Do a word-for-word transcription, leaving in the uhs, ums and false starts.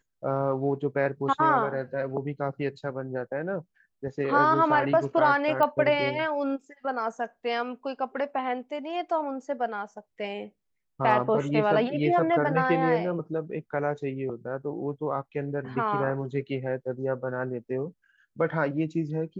अ, वो जो पैर पोछने वाला हाँ रहता है वो भी काफी अच्छा बन जाता है ना। जैसे अ, हाँ, जो हमारे साड़ी पास को काट पुराने काट कपड़े करके। हैं, उनसे बना सकते हैं। हम कोई कपड़े पहनते नहीं है तो हम उनसे बना सकते हैं। पैर हाँ, पर ये पोछने वाला सब ये ये भी सब हमने करने के बनाया लिए ना है। मतलब एक कला चाहिए होता है, तो वो तो आपके अंदर दिख ही रहा है हाँ मुझे कि है, तभी आप बना लेते हो। बट हाँ, ये चीज है कि